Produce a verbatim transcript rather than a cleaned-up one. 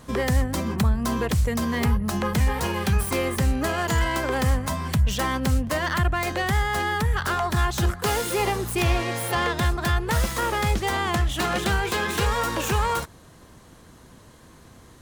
Мың бір түннің сезім нұр арайлы жанымды арбайды, алғашық көздерім тек саған ғана қарайды. Жо жо жо жо жо